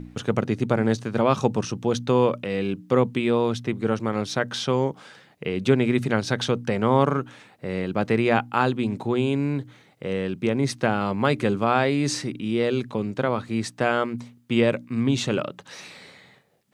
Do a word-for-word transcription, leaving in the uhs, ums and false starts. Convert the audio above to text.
Los que participan en este trabajo, por supuesto, el propio Steve Grossman al saxo, eh, Johnny Griffin al saxo tenor, eh, el batería Alvin Quinn, el pianista Michael Weiss y el contrabajista Pierre Michelot.